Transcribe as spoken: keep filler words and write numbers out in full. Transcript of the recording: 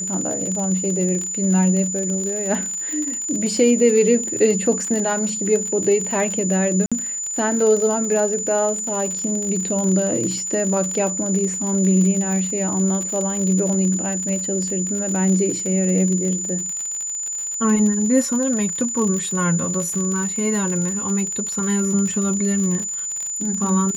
Sandalyeyi falan bir şey devirip filmlerde hep öyle oluyor ya. Bir şeyi devirip e, çok sinirlenmiş gibi yapıp odayı terk ederdim. Sen de o zaman birazcık daha sakin bir tonda işte bak yapmadıysan bildiğin her şeyi anlat falan gibi onu ikna etmeye çalışırdın ve bence işe yarayabilirdi. Aynen. Bir de sanırım mektup bulmuşlardı odasında. Şey derdim mesela o mektup sana yazılmış olabilir mi Hı hı. falan